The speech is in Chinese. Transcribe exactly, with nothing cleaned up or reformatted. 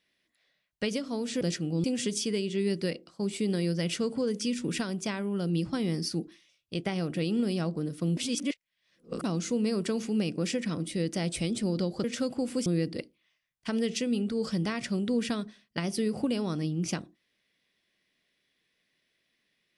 北极猴是的成功新时期的一支乐队，后续呢又在车库的基础上加入了迷幻元素，也带有着英伦摇滚的风格。少数没有征服美国市场却在全球都获得车库复兴乐队，他们的知名度很大程度上来自于互联网的影响。